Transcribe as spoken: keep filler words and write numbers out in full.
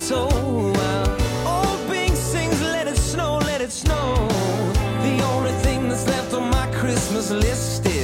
so well. Old Bing sings, let it snow, let it snow. The only thing that's left on my Christmas list is